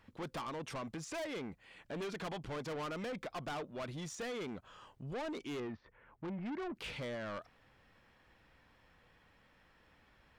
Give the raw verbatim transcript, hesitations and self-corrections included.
what Donald Trump is saying. And there's a couple points I want to make about what he's saying. One is, when you don't care